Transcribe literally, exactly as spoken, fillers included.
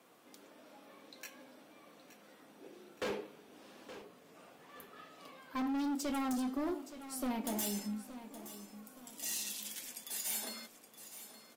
अब मैं चिरौंजी को सेक रही हूँ।